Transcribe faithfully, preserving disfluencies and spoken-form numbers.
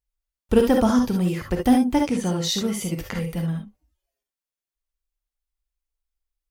Проте багато моїх питань так і залишилися відкритими.